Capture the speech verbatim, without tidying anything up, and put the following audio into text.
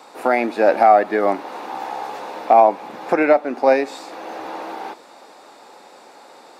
frames yet, how I do them. I'll put it up in place,